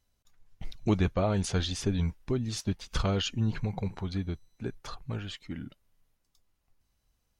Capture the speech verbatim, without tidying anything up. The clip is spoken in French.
Au départ, il s'agissait d'une police de titrage uniquement composée de lettres majuscules.